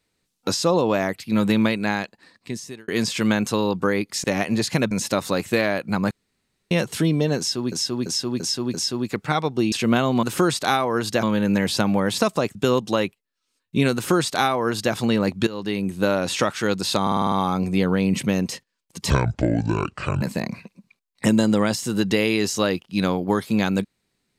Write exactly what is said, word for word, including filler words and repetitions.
a solo act, you know, they might not consider instrumental breaks that and just kind of and stuff like that. And I'm like, yeah, three minutes. So we, so we, so we, so we, so we could probably instrumental the first hours definitely in there somewhere. Stuff like build, like, you know, the first hours definitely like building the structure of the song, the arrangement, the tempo, that kind of thing. And then the rest of the day is like, you know, working on the